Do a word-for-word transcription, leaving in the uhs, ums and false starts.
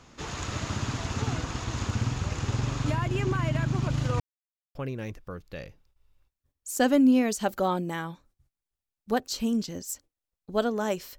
twenty-ninth birthday. Seven years have gone now. What changes? What a life.